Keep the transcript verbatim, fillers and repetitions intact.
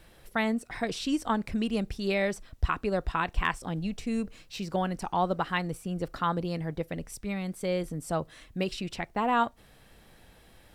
friends. Her she's on Comedian Pierre's popular podcast on YouTube. She's going into all the behind the scenes of comedy and her different experiences, and so make sure you check that out.